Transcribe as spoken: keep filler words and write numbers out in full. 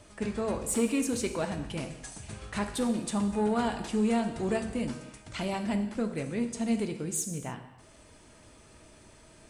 그리고 세계 소식과 함께 각종 정보와 교양, 오락 등 다양한 프로그램을 전해드리고 있습니다.